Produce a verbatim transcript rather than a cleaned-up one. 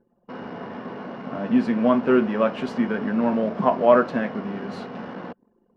uh, using one-third the electricity that your normal hot water tank would use.